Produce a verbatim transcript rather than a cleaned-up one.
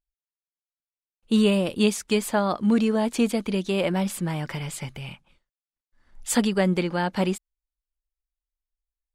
이에 예수께서 무리와 제자들에게 말씀하여 가라사대, 서기관들과 바리새인들과